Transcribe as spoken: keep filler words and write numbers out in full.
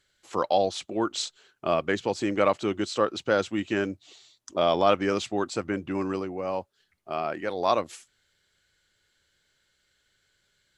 for all sports. Uh, baseball team got off to a good start this past weekend. Uh, a lot of the other sports have been doing really well. Uh, you got a lot of